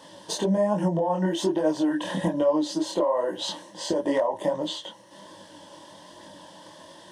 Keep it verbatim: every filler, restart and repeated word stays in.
"Just a man who wanders the desert and knows the stars," said the alchemist.